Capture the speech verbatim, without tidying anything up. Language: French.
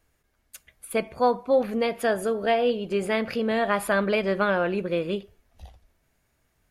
Ces propos venaient aux oreilles des imprimeurs assemblés devant leur librairie.